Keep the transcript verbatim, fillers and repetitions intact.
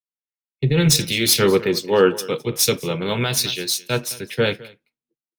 He didn't seduce her with his words, but with subliminal messages. That's the trick.